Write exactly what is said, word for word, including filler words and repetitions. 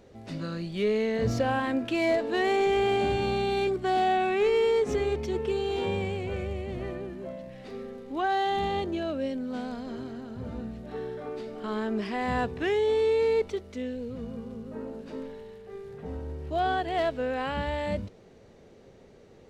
The years I'm giving, they're easy to give. When you're in love, I'm happy to do whatever I do.